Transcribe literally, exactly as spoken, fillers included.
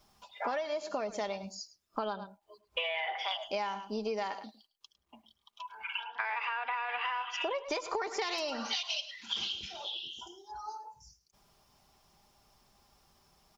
Go to Discord settings. Hold on. Yeah. Yeah, you do that. Alright, how, how, how? Go to Discord settings.